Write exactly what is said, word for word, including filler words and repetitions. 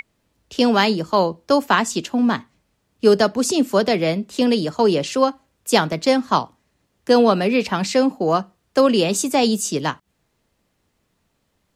听完以后都法喜充满，有的不信佛的人听了以后也说，讲得真好，跟我们日常生活都联系在一起了。